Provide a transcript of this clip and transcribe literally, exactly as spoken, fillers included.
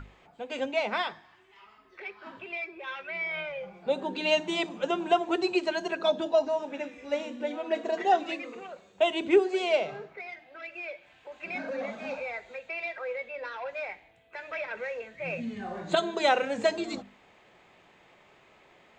Nang kay khangge ha kai ku kilen yame noi ku kilen di adum lam khudi ki chala da kau thu kau thu bi lei lei bam lei tra da ji hey refugee noi gi ku kilen oi ra di mai tai len oi ra di lao ne sang ba ya ra yin se sang ba ya ra sang gi